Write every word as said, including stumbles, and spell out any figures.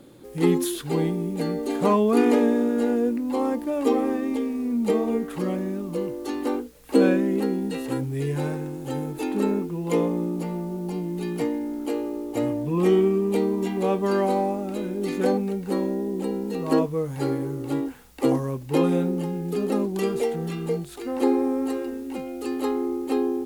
Each sweet co-ed like a rainbow trail fades in the afterglow. The blue of her eyes and the gold of her hair are a blend of the western sky.